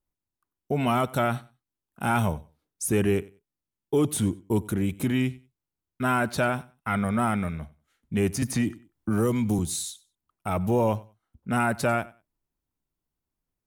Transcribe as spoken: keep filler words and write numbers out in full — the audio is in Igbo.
Ụmụaka ahụ sere otu okirikiri na-acha anụnụ anụnụ n'etiti rhombus abụọ na-acha